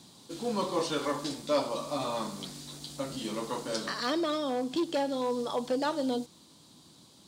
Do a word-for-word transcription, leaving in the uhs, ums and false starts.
Como você racontava aqui, no café? Ah non, qui quand on, on peut aller dans